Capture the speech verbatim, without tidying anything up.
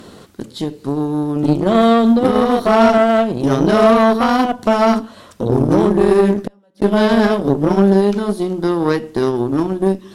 Tchepoun, il en aura, il en aura pas. Roulons-le, le Père Mathurin, roulons-le dans une brouette, roulons-le.